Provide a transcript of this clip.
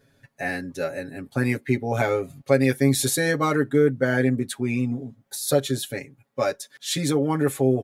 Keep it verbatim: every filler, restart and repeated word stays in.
And, uh, and and plenty of people have plenty of things to say about her, good, bad, in between, such as fame. But she's a wonderful